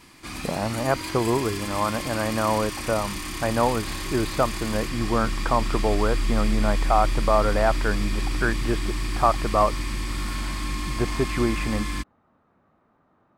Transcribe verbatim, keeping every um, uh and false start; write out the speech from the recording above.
Yeah, I mean, absolutely. You know, and and I know it. Um, I know it was it was something that you weren't comfortable with. You know, you and I talked about it after, and you just or just talked about the situation in